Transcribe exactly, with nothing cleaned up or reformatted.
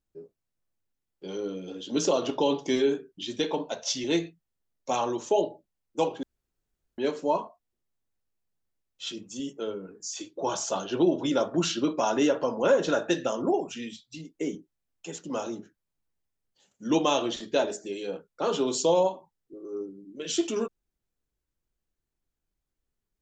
euh, je me suis rendu compte que j'étais comme attiré par le fond. Donc, la première fois, j'ai dit, euh, c'est quoi ça? Je veux ouvrir la bouche, je veux parler, il n'y a pas moyen, j'ai la tête dans l'eau. Je dis, hey, qu'est-ce qui m'arrive? L'eau m'a rejeté à l'extérieur. Quand je ressors, euh, mais je suis toujours